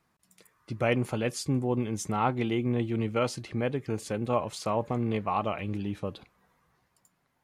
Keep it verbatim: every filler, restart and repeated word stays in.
Die beiden Verletzten wurden ins nahegelegene University Medical Center of Southern Nevada eingeliefert.